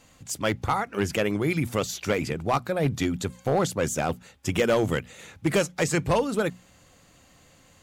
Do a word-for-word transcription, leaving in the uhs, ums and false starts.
My partner is getting really frustrated. What can I do to force myself to get over it? Because I suppose when it